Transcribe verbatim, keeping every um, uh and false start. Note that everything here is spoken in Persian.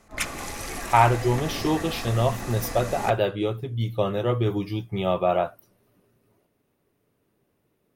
ترجمه شوق شناخت نسبت به ادبیات بیگانه را به وجود میآورد.